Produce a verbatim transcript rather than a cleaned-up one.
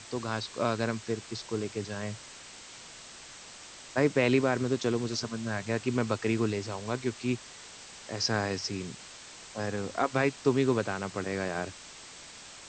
तो घास को अगर हम फिर किसको लेके जाएँ? भाई पहली बार में तो चलो मुझे समझ में आ गया कि मैं बकरी को ले जाऊँगा क्योंकि ऐसा है सीन। पर अब भाई तुम ही को बताना पड़ेगा यार।